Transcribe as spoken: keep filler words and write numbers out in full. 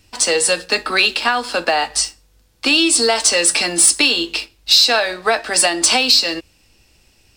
letters of the Greek alphabet. These letters can speak, show representation,